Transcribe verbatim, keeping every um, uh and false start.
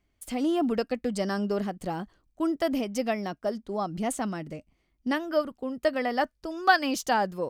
ಸ್ಥಳೀಯ ಬುಡಕಟ್ಟು ಜನಾಂಗ್ದೋರ್ ಹತ್ರ ಕುಣ್ತದ್ ಹೆಜ್ಜೆಗಳ್ನ ಕಲ್ತು ಅಭ್ಯಾಸ ಮಾಡ್ದೆ, ನಂಗ್ ಅವ್ರ್ ಕುಣ್ತಗಳೆಲ್ಲ ತುಂಬಾನೇ ಇಷ್ಟ ಆದ್ವು.